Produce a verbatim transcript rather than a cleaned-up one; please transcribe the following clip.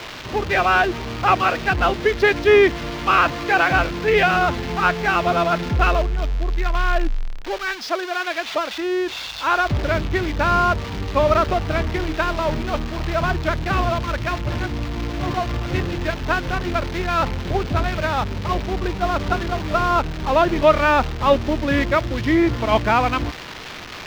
Murtiamal ha marcat el Pichichi, Màscara Garcia, acaba d'avançar la Unió Esportiva Valls, comença liderant aquest partit, ara amb tranquil·litat, sobretot tranquil·litat, la Unió Esportiva Valls acaba de marcar el primer gol del partit mitjançant Dani Garcia, ho celebra el públic de l'estadi del Milà, Eloi Bigorra, el públic embogit, però acaben amb